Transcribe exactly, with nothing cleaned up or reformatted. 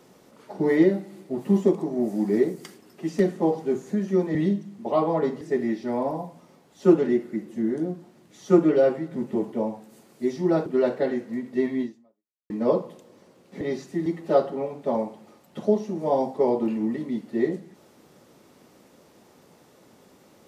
queer ou tout ce que vous voulez, qui s'efforce de fusionner, lui, bravant les dix et les genres, ceux de l'écriture, ceux de la vie tout autant, et joue là de la calédémisme des notes, puis les styles dictatent où l'on tente, trop souvent encore de nous limiter,